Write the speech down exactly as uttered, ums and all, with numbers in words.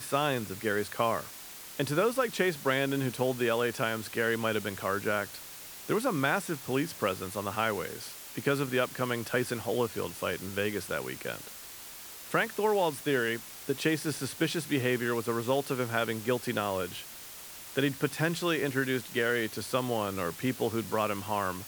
signs of Gary's car. And to those like Chase Brandon, who told the L A Times Gary might have been carjacked, there was a massive police presence on the highways because of the upcoming Tyson Holyfield fight in Vegas that weekend. Frank Thorwald's theory that Chase's suspicious behavior was a result of him having guilty knowledge, that he'd potentially introduced Gary to someone or people who'd brought him harm,